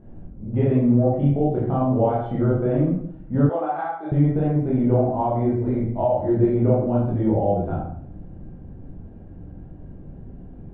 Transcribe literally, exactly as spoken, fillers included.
getting more people to come watch your thing, you're going to have to do things that you don't obviously, that you don't want to do all the time.